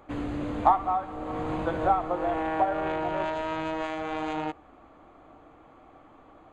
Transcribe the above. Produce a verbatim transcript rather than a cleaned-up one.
Hop out the top of that spiral maneuver.